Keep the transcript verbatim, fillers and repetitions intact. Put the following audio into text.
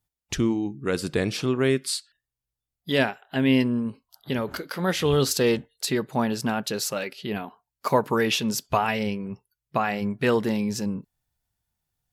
to residential rates? Yeah, I mean, you know, c- commercial real estate, to your point, is not just like, you know, corporations buying buying buildings and